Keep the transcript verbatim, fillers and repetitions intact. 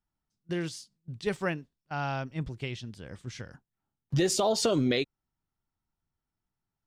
there's different um, implications there for sure. This also makes